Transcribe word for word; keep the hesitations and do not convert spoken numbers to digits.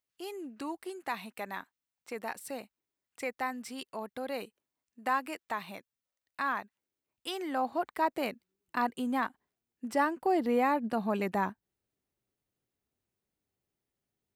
ᱤᱧ ᱫᱩᱠ ᱤᱧ ᱛᱟᱦᱮᱸ ᱠᱟᱱᱟ ᱪᱮᱫᱟᱜ ᱥᱮ ᱪᱮᱛᱟᱱ ᱡᱷᱤᱡ ᱚᱴᱳ ᱨᱮᱭ ᱫᱟᱜ ᱮᱫ ᱛᱟᱦᱮᱸᱫ ᱟᱨ ᱤᱧ ᱞᱚᱦᱚᱫ ᱠᱟᱛᱮᱫ ᱟᱨ ᱤᱧᱟᱹᱜ ᱡᱟᱝ ᱠᱚᱭ ᱨᱮᱭᱟᱲ ᱫᱚᱦᱚ ᱞᱮᱫᱟ ᱾